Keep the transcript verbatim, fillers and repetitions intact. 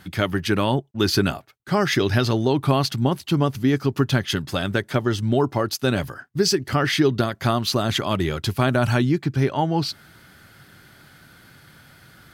Coverage at all? Listen up. CarShield has a low-cost month-to-month vehicle protection plan that covers more parts than ever. Visit carshield.com slash audio to find out how you could pay almost...